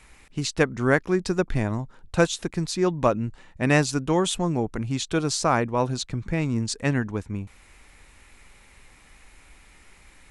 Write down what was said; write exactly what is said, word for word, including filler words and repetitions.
He stepped directly to the panel, touched the concealed button, and as the door swung open, he stood aside while his companions entered with me.